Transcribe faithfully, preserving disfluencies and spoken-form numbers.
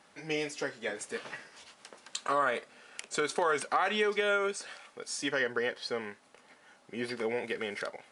main strike against it. Alright, so as far as audio goes, let's see if I can bring up some music that won't get me in trouble.